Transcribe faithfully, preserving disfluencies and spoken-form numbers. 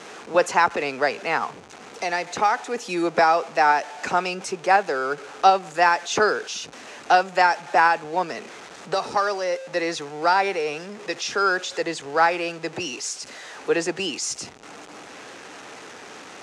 what's happening right now. And I've talked with you about that coming together of that church, of that bad woman, the harlot that is riding the church, that is riding the beast. What is a beast?